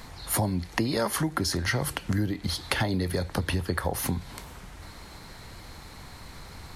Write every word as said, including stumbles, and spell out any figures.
Von der Fluggesellschaft würde ich keine Wertpapiere kaufen.